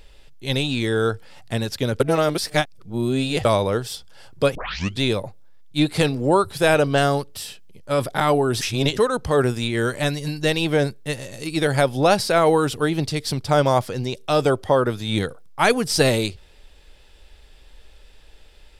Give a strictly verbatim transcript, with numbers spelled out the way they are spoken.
in a year, and it's going to dollars. But the deal, you can work that amount of hours in a shorter part of the year, and then even either have less hours or even take some time off in the other part of the year. I would say